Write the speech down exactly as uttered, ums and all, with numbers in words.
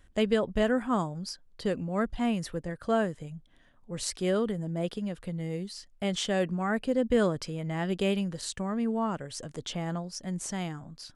They built better homes, took more pains with their clothing, were skilled in the making of canoes, and showed marked ability in navigating the stormy waters of the channels and sounds.